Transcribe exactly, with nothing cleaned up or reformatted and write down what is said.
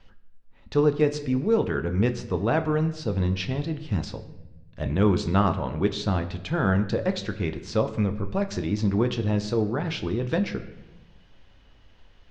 till it gets bewildered amidst the labyrinths of an enchanted castle, and knows not on which side to turn to extricate itself from the perplexities into which it has so rashly adventured.